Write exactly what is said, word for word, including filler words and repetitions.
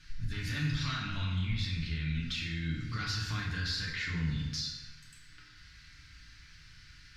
They then plan on using him to gratify their sexual needs.